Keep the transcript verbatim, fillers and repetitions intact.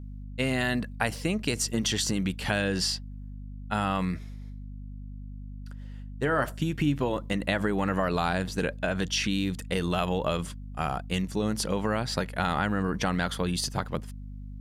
And I think it's interesting because um, there are a few people in every one of our lives that have achieved a level of uh, influence over us. Like uh, I remember John Maxwell used to talk about the